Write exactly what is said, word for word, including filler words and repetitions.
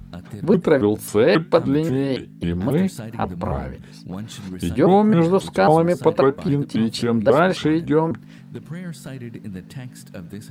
Вы провел цель по длине, и мы отправились. Идем между скалами по тропинке, и чем дальше идем,